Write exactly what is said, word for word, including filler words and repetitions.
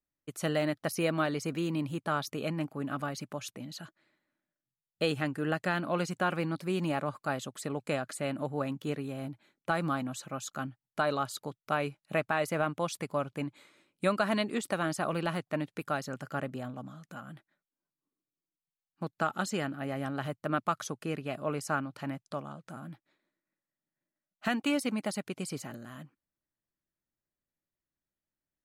itselleen, että siemailisi viinin hitaasti ennen kuin avaisi postinsa. Ei hän kylläkään olisi tarvinnut viiniä rohkaisuksi lukeakseen ohuen kirjeen tai mainosroskan tai laskut tai repäisevän postikortin, jonka hänen ystävänsä oli lähettänyt pikaiselta Karibian lomaltaan. Mutta asianajajan lähettämä paksu kirje oli saanut hänet tolaltaan. Hän tiesi, mitä se piti sisällään.